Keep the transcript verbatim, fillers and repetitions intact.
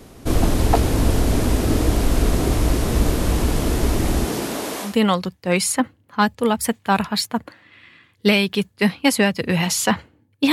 Oltiin oltu töissä, haettu lapset tarhasta, leikitty ja syöty yhdessä.